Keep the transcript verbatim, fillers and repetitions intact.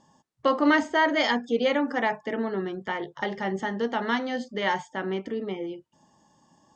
Poco más tarde adquirieron carácter monumental, alcanzando tamaños de hasta metro y medio.